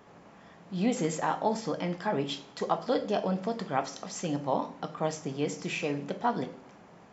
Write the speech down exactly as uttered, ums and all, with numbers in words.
Users are also encouraged to upload their own photographs of Singapore across the years to share with the public.